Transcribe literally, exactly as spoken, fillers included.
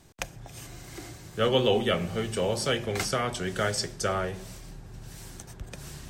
有個老人去咗西貢沙咀街食齋，